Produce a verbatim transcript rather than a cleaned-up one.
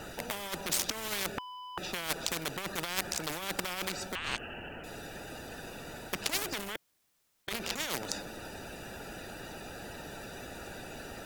uh, the story of the church in the book of Acts and the work of the Holy Spirit, the kingdom really been killed.